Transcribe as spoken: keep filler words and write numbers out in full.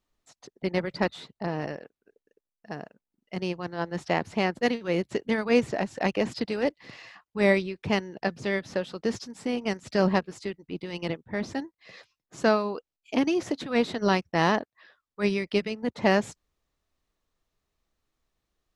they never touch uh, uh, anyone on the staff's hands. Anyway, it's, there are ways, I guess, to do it where you can observe social distancing and still have the student be doing it in person. So any situation like that where you're giving the test